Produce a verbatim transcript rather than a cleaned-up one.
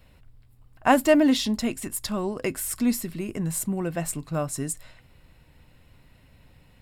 As demolition takes its toll exclusively in the smaller vessel classes,